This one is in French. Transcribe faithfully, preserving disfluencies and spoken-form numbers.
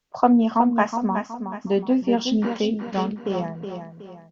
Premier embrassement de deux virginités dans le théâtre.